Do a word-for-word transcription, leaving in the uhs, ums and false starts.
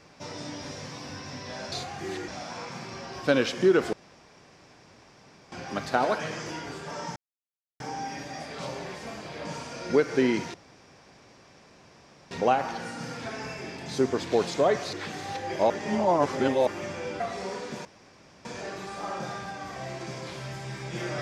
Finished beautifully. Metallic. With the black Super Sport stripes.